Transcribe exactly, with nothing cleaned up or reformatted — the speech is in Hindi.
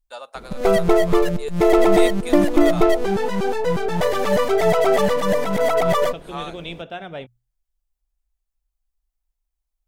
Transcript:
ज्यादा ताकत ये देख के सब तो मेरे को नहीं पता ना भाई।